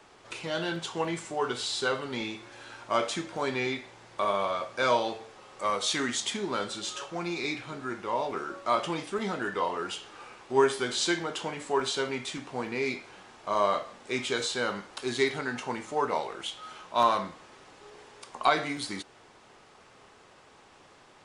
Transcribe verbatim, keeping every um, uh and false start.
Canon twenty-four to seventy uh, two point eight uh, L uh, Series two lens is twenty-eight hundred dollars, uh, twenty-three hundred dollars, whereas the Sigma twenty-four to seventy two point eight uh, H S M is eight hundred twenty-four dollars. Um, I've used these.